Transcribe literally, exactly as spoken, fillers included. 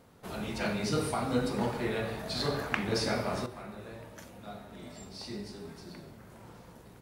啊，你讲你是凡人怎么可以呢？就说你的想法是凡人呢，那你已经限制你自己。